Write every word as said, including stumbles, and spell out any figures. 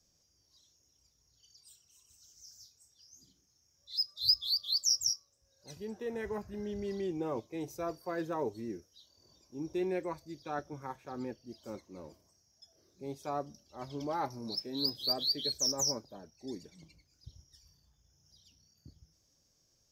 Aqui não tem negócio de mimimi não, quem sabe faz ao vivo. E não tem negócio de estar com rachamento de canto não. Quem sabe arrumar, arruma. Quem não sabe fica só na vontade, cuida.